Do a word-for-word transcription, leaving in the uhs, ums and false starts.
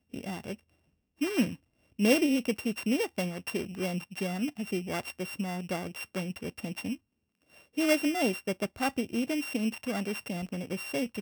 he added. Hmm, maybe he could teach me a thing or two, grinned Jim as he watched the small dog spring to attention. He was amazed that the puppy even seemed to understand when it was safe to